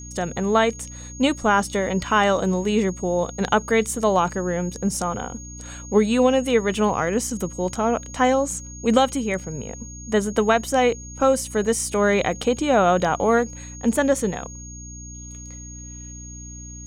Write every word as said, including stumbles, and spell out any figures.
system and lights, new plaster and tile in the leisure pool, and upgrades to the locker rooms and sauna. Were you one of the original artists of the pool t- tiles? We'd love to hear from you. Visit the website post for this story at k t o o dot org and send us a note.